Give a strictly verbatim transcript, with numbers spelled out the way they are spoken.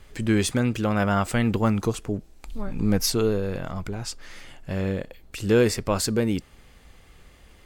depuis deux semaines, puis là, on avait enfin le droit à une course pour ouais. mettre ça euh, en place. Euh, puis là, il s'est passé ben des